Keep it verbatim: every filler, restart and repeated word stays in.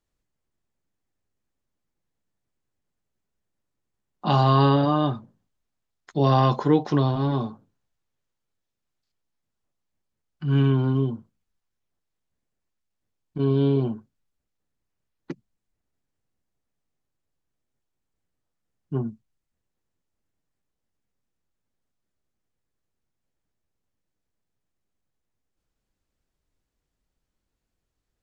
아, 와, 그렇구나. 음, 음, 음,